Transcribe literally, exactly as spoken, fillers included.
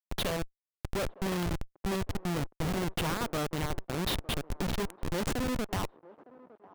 So what we do a job of in our relationship is just listening without